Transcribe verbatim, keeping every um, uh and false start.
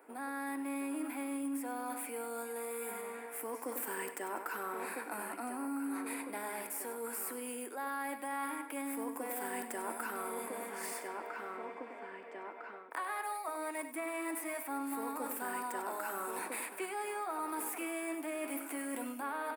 My name hangs off your lip. Vocalfied dot com. Uh-uh. Night so sweet, lie back and Vocalfied dot com. Vocalfied dot com. I don't wanna dance if I'm Vocalfied dot com. Feel you on my skin, baby, through the mop.